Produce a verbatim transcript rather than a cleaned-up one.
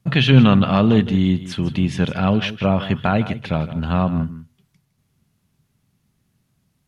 Dankeschön an alle, die zu dieser Aussprache beigetragen haben.